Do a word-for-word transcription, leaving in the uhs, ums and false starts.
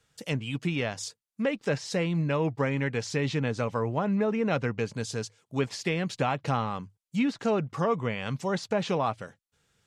and U P S. Make the same no-brainer decision as over one million other businesses with Stamps dot com. Use code PROGRAM for a special offer.